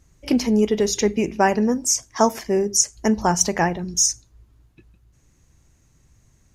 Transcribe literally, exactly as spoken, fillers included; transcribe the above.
They continue to distribute vitamins, health foods, and plastic items.